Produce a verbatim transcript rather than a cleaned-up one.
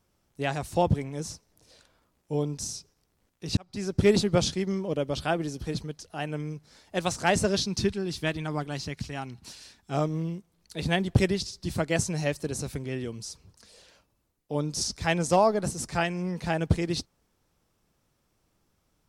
ja, hervorbringen ist. Und ich habe diese Predigt überschrieben oder überschreibe diese Predigt mit einem etwas reißerischen Titel, ich werde ihn aber gleich erklären. Ähm, ich nenne die Predigt die vergessene Hälfte des Evangeliums. Und keine Sorge, das ist kein, keine Predigt,